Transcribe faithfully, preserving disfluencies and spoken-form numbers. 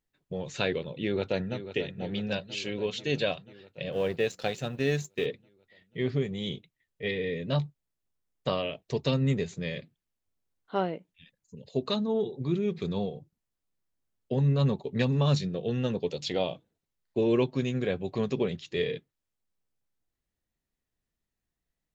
もう最後の夕方になって、もうみんな集合して、じゃあ、えー終わりです、解散ですっていうふうに、えーなった途端にですね、はい。その他のグループの女の子、ミャンマー人の女の子たちが、ご、ろくにんぐらい僕のところに来て、